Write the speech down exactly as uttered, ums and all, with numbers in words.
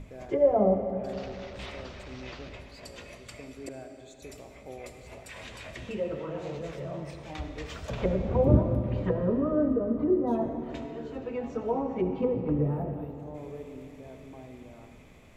that. Still. Start to move in. So just don't do that. Just take a hold. He doesn't want to hold still. Okay, hold on. Come on, don't do that. Just up against the wall so you can't do that.